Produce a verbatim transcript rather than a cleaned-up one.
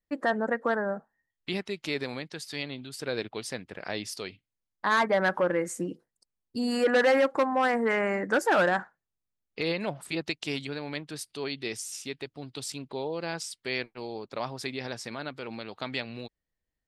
¿Qué tal? No recuerdo. Fíjate que de momento estoy en la industria del call center, ahí estoy. Ah, ya me acordé, sí. ¿Y el horario cómo es de doce horas? Eh, no, fíjate que yo de momento estoy de siete punto cinco horas, pero trabajo seis días a la semana, pero me lo cambian mucho.